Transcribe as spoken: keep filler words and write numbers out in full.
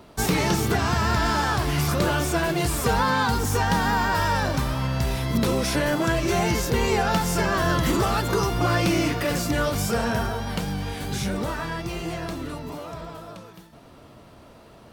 Звезда с глазами солнца в душе моей смеется, вновь губ моих коснется желание.